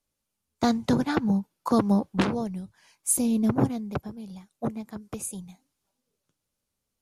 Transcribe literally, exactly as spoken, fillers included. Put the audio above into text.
Tanto Gramo como Buono se enamoran de Pamela, una campesina.